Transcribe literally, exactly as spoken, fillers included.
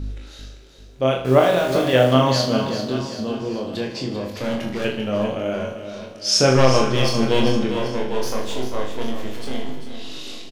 But right after the announcement and this noble objective of trying to get, you know, uh, several of these Millennium Development Goals achieved by twenty fifteen,